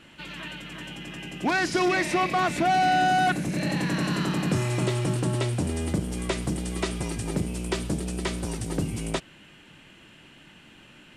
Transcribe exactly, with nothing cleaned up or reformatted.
Where's the whistle, Muffin?